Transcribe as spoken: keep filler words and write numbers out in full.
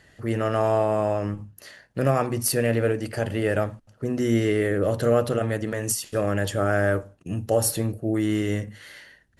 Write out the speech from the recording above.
Qui non ho, non ho ambizioni a livello di carriera, quindi ho trovato la mia dimensione, cioè un posto in cui